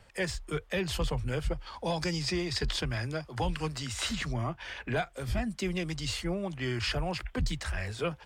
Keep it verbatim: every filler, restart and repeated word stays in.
S E L soixante-neuf ont organisé cette semaine, vendredi six juin, la vingt et unième édition du Challenge Petit treize.